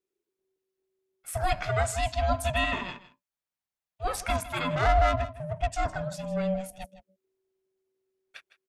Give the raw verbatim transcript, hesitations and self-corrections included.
すごい悲しい気持ちで、もしかしたらなーなーって続けちゃうかもしれないんですけど、